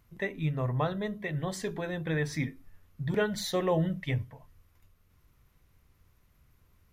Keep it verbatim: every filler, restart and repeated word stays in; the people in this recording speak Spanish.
y normalmente no se pueden predecir, duran solo un tiempo.